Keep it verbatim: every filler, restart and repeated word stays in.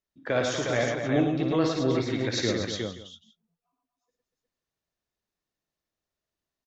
que ha sofert múltiples modificacions.